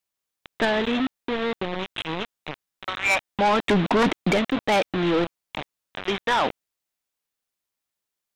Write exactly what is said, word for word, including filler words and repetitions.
Sterling more to good than to bad news as a result.